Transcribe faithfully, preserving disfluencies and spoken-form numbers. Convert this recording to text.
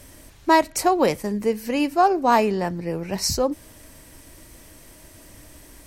Mae'r tywydd yn ddifrifol wael am ryw reswm.